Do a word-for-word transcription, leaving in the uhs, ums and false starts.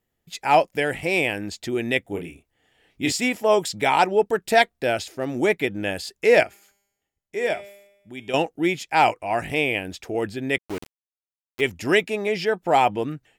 reach out their hands to iniquity. You see, folks, God will protect us from wickedness if, if we don't reach out our hands towards iniquity. If drinking is your problem,